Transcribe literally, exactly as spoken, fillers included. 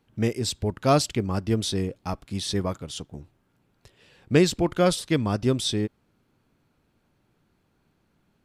मैं इस पॉडकास्ट के माध्यम से आपकी सेवा कर सकूं। मैं इस पॉडकास्ट के माध्यम से